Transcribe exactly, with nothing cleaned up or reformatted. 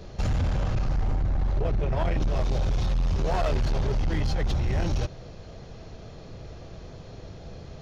what the noise level was of the three sixty engine.